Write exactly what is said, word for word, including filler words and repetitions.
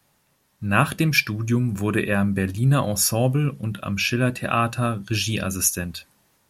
Nach dem Studium wurde er am Berliner Ensemble und am Schillertheater Regieassistent.